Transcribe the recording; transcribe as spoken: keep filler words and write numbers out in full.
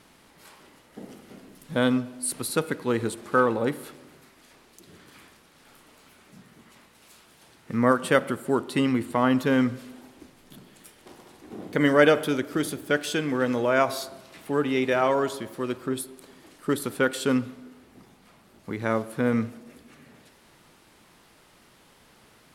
and specifically his prayer life. In Mark chapter fourteen, we find him coming right up to the crucifixion. We're in the last forty-eight hours before the cru- crucifixion. We have him